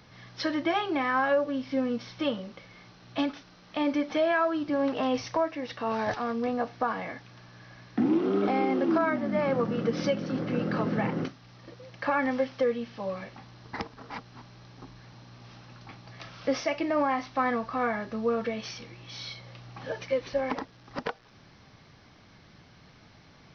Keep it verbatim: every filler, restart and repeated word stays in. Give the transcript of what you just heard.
So today now I'll be doing Steam, and and today I'll be doing a Scorcher's car on Ring of Fire. And the car today will be the sixty-three Corvette, car number thirty-four. The second to last final car of the World Race Series. Let's get started.